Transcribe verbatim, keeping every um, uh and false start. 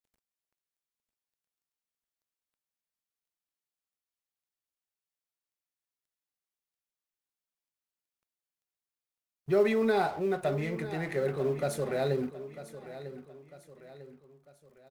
Yo vi una, una también que tiene que ver con un caso real en, con un caso real en, con un caso real en, con un caso real.